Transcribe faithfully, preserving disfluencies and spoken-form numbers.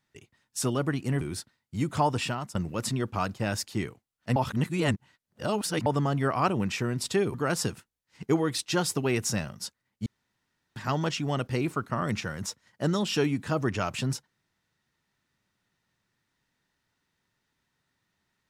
Celebrity interviews, you call the shots on what's in your podcast queue. And oh, so call them on your auto insurance too. Progressive. It works just the way it sounds. You how much you want to pay for car insurance, and they'll show you coverage options.